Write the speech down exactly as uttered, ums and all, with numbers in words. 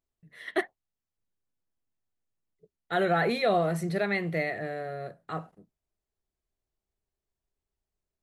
Allora, io sinceramente, eh, a-